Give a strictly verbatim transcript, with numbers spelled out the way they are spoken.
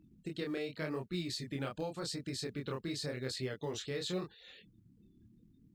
και με ικανοποίηση την απόφαση της Επιτροπής Εργασιακών Σχέσεων